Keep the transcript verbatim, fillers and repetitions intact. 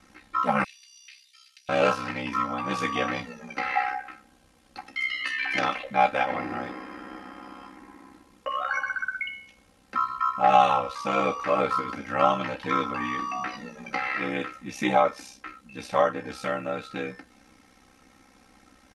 Darn. Uh, this is an easy one. This is a gimme. No, not that one, right? Oh, so close. It was the drum and the tuba. You, it, you see how it's just hard to discern those two?